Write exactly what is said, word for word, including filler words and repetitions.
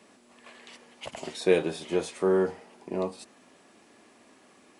Like I said, this is just for, you know,